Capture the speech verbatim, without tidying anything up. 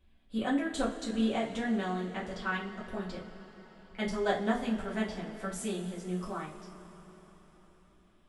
He undertook to be at Durnmelling at the time appointed, and to let nothing prevent him from seeing his new client.